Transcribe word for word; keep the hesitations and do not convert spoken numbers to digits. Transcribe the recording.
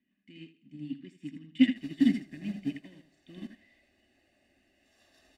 di questi concetti che sono esattamente otto,